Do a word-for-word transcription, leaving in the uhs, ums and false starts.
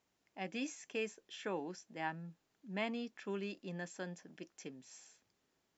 and this case shows there are many truly innocent victims